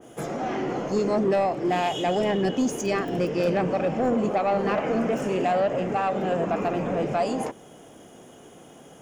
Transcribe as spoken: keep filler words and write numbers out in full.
Tuvimos lo, la, la buena noticia de que el Banco República va a donar un desfibrilador en cada uno de los departamentos del país.